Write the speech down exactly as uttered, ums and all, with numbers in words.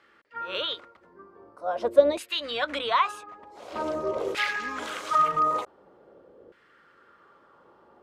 Эй, кажется, на стене грязь.